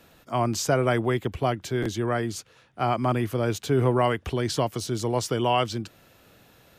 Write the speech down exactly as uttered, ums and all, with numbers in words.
on Saturday week, a plug to as you raise uh, money for those two heroic police officers who lost their lives in